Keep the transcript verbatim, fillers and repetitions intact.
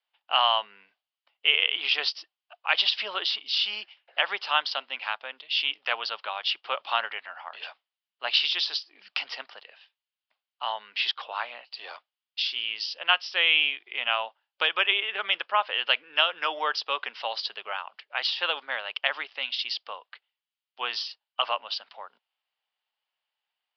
Um, it, you just, I just feel that she, she, every time something happened, she that was of God, she put pondered in her heart. Yeah. Like she's just, just contemplative. Um, she's quiet. Yeah. She's, and not to say, you know, but but it, I mean the prophet, like no no word spoken falls to the ground. I just feel that with Mary, like everything she spoke was of utmost importance.